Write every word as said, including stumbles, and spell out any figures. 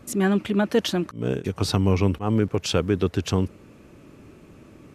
zmianą klimatyczną. My jako samorząd mamy potrzeby dotyczące